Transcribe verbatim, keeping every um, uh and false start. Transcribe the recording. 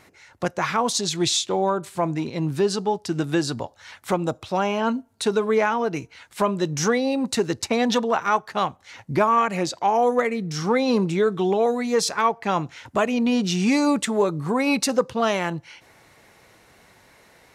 But the house is restored from the invisible to the visible, from the plan to the reality, from the dream to the tangible outcome. God has already dreamed your glorious outcome, but He needs you to agree to the plan